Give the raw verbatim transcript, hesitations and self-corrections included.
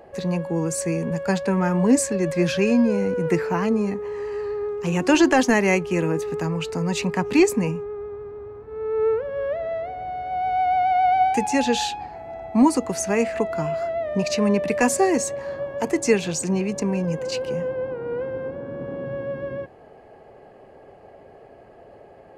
внутренний голос, и на каждую мою мысль, и движение, и дыхание. А я тоже должна реагировать, потому что он очень капризный. Ты держишь музыку в своих руках, ни к чему не прикасаясь, а ты держишь за невидимые ниточки.